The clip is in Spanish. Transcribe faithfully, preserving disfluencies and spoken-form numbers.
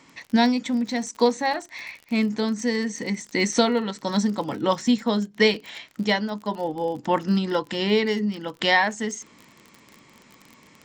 no han hecho muchas cosas, entonces este, solo los conocen como los hijos de, ya no como por ni lo que eres ni lo que haces.